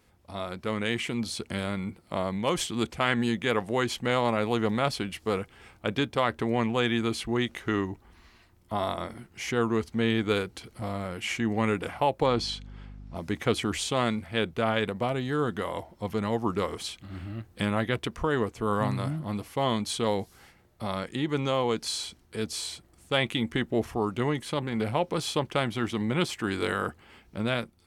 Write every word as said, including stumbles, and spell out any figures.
uh, donations, and uh, most of the time you get a voicemail and I leave a message, but I did talk to one lady this week who uh, shared with me that uh, she wanted to help us uh, because her son had died about a year ago of an overdose, mm-hmm. and I got to pray with her on mm-hmm. the on the phone. So uh, even though it's it's thanking people for doing something to help us, sometimes there's a ministry there, and that